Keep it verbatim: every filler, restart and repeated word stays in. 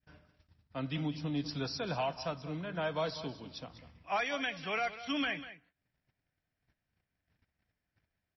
Անդիմությունից լսել հարցադրումներ նաև այս ուղղությամբ։ Այո, մենք զորակցում ենք